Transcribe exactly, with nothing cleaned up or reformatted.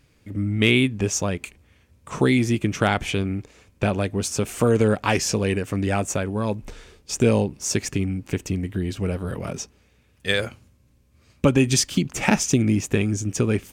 made this like crazy contraption that like was to further isolate it from the outside world. Still sixteen, fifteen degrees, whatever it was. Yeah. But they just keep testing these things until they